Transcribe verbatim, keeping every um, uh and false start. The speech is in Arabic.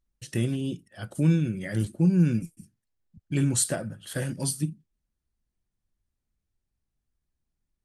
تاني اكون يعني يكون للمستقبل، فاهم قصدي؟